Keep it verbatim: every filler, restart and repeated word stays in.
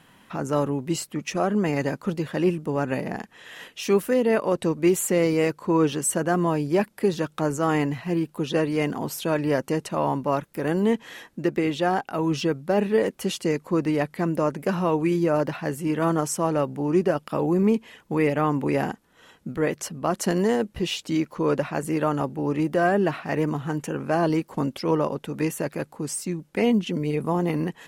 هزار و بیست و چهار میره کردی خلیل بوره شوفر اتوبیس کوج صدما یک قزاین هری کجرین استرالیا تاوان بار کرن دبیجه او جبر تشت کود یکم دادگه هاوی یاد حزیران سال بورید قومی ویران بویه. بریت باتن پشتی کود حزیران بوریده لحرم هانتر والی کنترول اتوبیس که کسی و پنج میوانن